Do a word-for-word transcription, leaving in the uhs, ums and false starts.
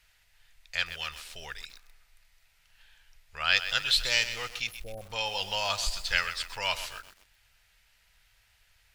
and one forty. Right? Understand Yorkie Balboa lost to Terrence Crawford.